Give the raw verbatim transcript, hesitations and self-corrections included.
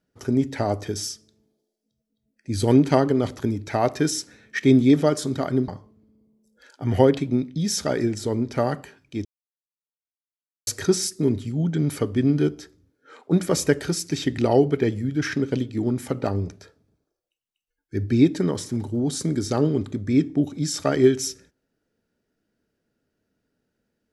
Trinitatis. Die Sonntage nach Trinitatis stehen jeweils unter einem Jahr. Am heutigen Israel-Sonntag geht es, was Christen und Juden verbindet und was der christliche Glaube der jüdischen Religion verdankt. Wir beten aus dem großen Gesang- und Gebetbuch Israels